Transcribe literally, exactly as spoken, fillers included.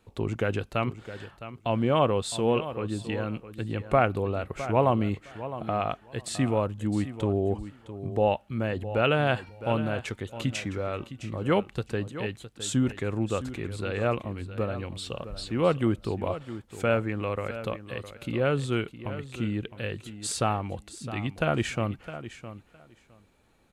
autós gadgetem, ami arról szól, ami arról hogy egy, szól, ilyen, hogy egy ilyen pár dolláros pár valami, valami á, egy szivargyújtóba megy bele, annál csak egy kicsivel nagyobb, tehát egy, egy szürke rudat képzelj el, amit belenyomsz a szivargyújtóba, felvillan rajta egy kijelző, ami kiír egy számot digitálisan,